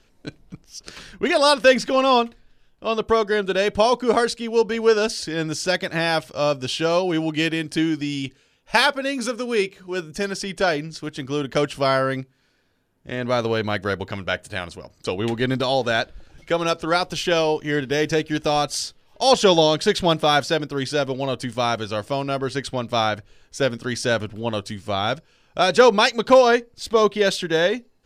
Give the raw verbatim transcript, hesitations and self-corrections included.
We got a lot of things going on on the program today. Paul Kuharsky will be with us in the second half of the show. We will get into the happenings of the week with the Tennessee Titans, which include a coach firing. And, by the way, Mike Vrabel coming back to town as well. So we will get into all that coming up throughout the show here today. Take your thoughts all show long. six one five, seven three seven, one oh two five is our phone number, six one five, seven three seven, one oh two five. Uh, Joe, Mike McCoy spoke yesterday